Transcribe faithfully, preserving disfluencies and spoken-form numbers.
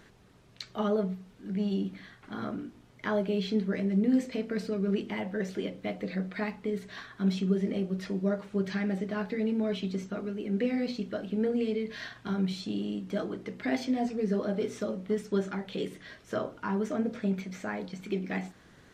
all of the um, allegations were in the newspaper, so it really adversely affected her practice. Um, she wasn't able to work full-time as a doctor anymore. She just felt really embarrassed. She felt humiliated. Um, she dealt with depression as a result of it. So this was our case. So I was on the plaintiff's side, just to give you guys